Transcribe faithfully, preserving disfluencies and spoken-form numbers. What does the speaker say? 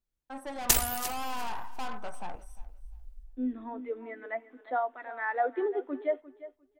Se llamaba Fantasize. No, Dios mío, no la he escuchado para nada. La última que escuché, escuché, escuché